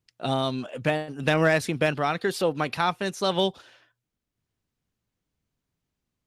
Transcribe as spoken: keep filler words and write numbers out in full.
Um, Ben, then we're asking Ben Braunecker. So my confidence level,